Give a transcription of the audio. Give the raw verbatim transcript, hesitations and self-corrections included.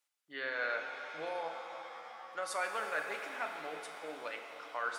Yeah. Well, no. So I learned that they can have multiple like car